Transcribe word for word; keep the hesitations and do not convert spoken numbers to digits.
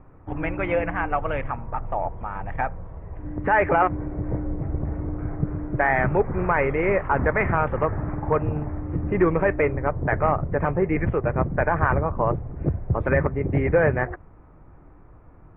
คอมเมนต์ก็เยอะนะฮะเราก็เลยทำบัคต่อออกมานะครับใช่ครับแต่มุกใหม่นี้อาจจะไม่ฮาสำหรับคนที่ดูไม่ค่อยเป็นนะครับแต่ก็จะทำให้ดีที่สุดนะครับแต่ถ้าฮาแล้วก็ขอขอแสดงความยินดีด้วยนะ